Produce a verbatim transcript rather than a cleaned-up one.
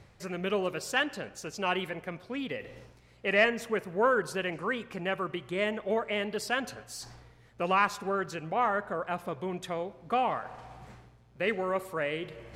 in the middle of a sentence that's not even completed. It ends with words that in Greek can never begin or end a sentence. The last words in Mark are ephebunto gar. They were afraid